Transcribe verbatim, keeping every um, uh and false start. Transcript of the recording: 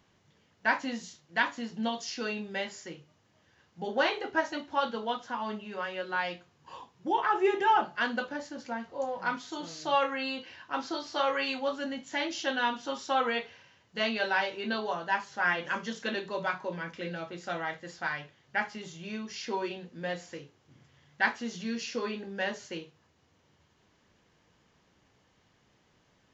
That is that is not showing mercy. But when the person poured the water on you and you're like, what have you done? And the person's like, oh, I'm, I'm so sorry. sorry. I'm so sorry. It wasn't intentional. I'm so sorry. Then you're like, you know what? That's fine. I'm just going to go back home and clean up. It's all right. It's fine. That is you showing mercy. That is you showing mercy.